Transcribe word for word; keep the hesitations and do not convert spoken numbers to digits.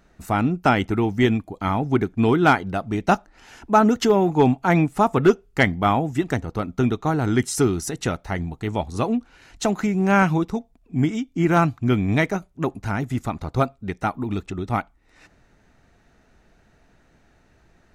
Phán tại thủ đô Viên của Áo vừa được nối lại đã bế tắc. Ba nước châu Âu gồm Anh, Pháp và Đức cảnh báo viễn cảnh thỏa thuận từng được coi là lịch sử sẽ trở thành một cái vỏ rỗng, trong khi Nga hối thúc Mỹ, Iran ngừng ngay các động thái vi phạm thỏa thuận để tạo động lực cho đối thoại.